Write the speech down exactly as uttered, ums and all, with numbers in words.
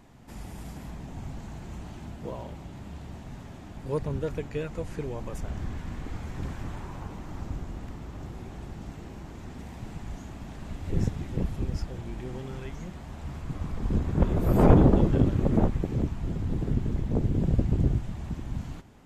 वाह, बहुत अंदर तक गया तो फिर वापस आया। इसका वीडियो बना रही है।